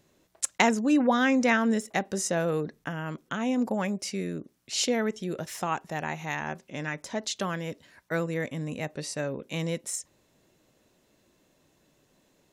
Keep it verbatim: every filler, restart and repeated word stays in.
As we wind down this episode, um, I am going to share with you a thought that I have, and I touched on it earlier in the episode, and it's